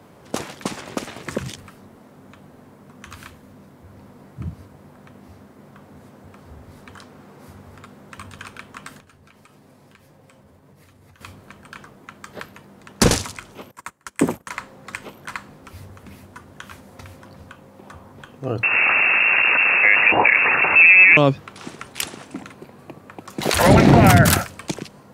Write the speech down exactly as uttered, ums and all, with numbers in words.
Evet. Abi.